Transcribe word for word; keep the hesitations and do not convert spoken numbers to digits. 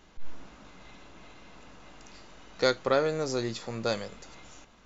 как правильно залить фундамент